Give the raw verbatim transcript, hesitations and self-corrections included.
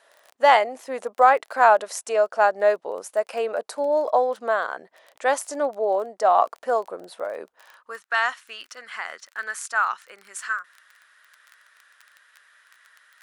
Then, through the bright crowd of steel-clad nobles, there came a tall old man, dressed in a worn, dark pilgrim's robe, with bare feet and head, and a staff in his hand.